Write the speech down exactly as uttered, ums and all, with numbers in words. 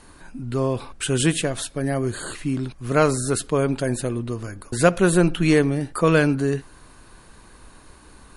do przeżycia wspaniałych chwil wraz z zespołem tańca ludowego. Zaprezentujemy kolędy